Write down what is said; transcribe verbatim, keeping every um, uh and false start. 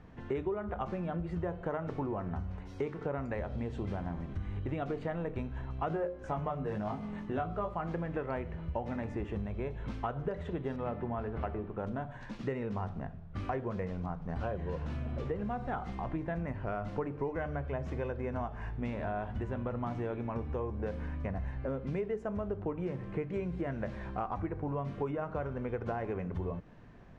ඒගොල්ලන්ට අපෙන් යම් කිසි දෙයක් කරන්න පුළුවන් නම් ඒක කරන්නයි අපි මේ සූදානම් වෙන්නේ. ඉතින් අපේ channel එකෙන් අද සම්බන්ධ වෙනවා ලංකා ෆන්ඩමෙන්ටල් රයිට් ඕගනයිසේෂන් එකේ අධ්‍යක්ෂක ජෙනරාල්තුමා ලෙස කටයුතු කරන ඩැනියල් මහත්මයා. අයිබෝන් ඩැනියල් මහත්මයා. අයිබෝන්. ඩැනියල් මහත්මයා අපි හිතන්නේ පොඩි ප්‍රෝග්‍රෑම් එකක් ක්ලාස් කරලා තියෙනවා මේ දෙසැම්බර් මාසයේ වගේ මනුස්ස අවුරුද්ද ගැන. මේ දේ සම්බන්ධ පොඩි කෙටියෙන් කියන්න අපිට පුළුවන් කොයි ආකාරයෙන්ද මේකට දායක වෙන්න පුළුවන්?